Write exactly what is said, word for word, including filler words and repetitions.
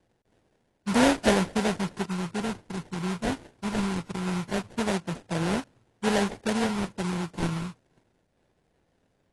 Dues de les seves assignatures preferides eren l'aprenentatge del castellà i la història nord-americana.